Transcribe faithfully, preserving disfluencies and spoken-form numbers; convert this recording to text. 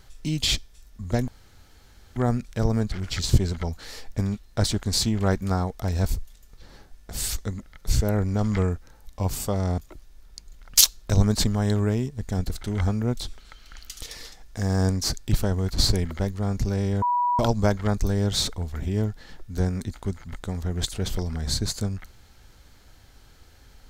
each background element which is visible. And as you can see right now, I have a, f a fair number of uh, elements in my array, a count of two hundred. And if I were to say background layer, all background layers over here, then it could become very stressful on my system.